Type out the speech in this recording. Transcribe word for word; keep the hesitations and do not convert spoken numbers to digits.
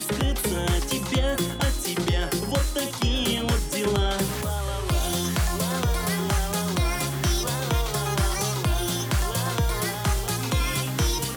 скрыться от тебя, от тебя. Вот такие вот дела.